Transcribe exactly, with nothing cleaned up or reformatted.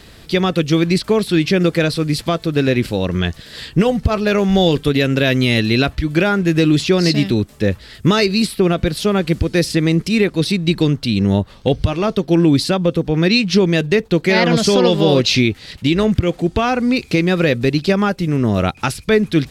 chiamato giovedì scorso dicendo che era soddisfatto delle riforme. Non parlerò molto di Andrea Agnelli, la più grande delusione sì. di tutte. Mai visto una persona che potesse mentire così di continuo. Ho parlato con lui sabato pomeriggio, mi ha detto che erano, erano solo, solo voci, voci, di non preoccuparmi, che mi avrebbe richiamato in un'ora. Ha spento il